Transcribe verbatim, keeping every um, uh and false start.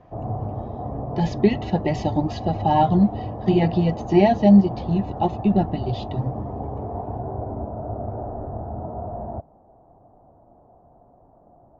Das Bildverbesserungsverfahren reagiert sehr sensitiv auf Überbelichtung.